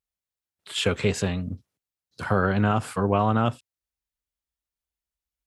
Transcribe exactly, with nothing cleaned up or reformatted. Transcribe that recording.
showcasing her enough or well enough.